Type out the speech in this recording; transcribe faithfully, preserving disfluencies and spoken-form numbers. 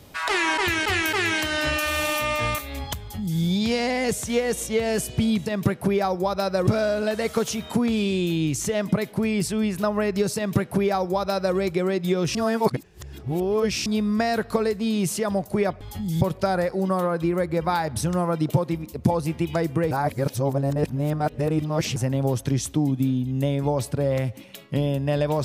Yes, yes, yes, Pete, sempre qui al What Other Pearl, ed eccoci qui, sempre qui su Islam Radio, sempre qui al What Other Reggae Radio Show. Ogni mercoledì siamo qui a portare un'ora di reggae vibes, un'ora di positive vibration nei vostri studi, nei vostre, eh, nelle vostre